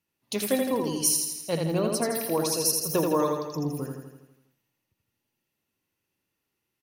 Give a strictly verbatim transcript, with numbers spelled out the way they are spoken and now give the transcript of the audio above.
different police and military forces the world over.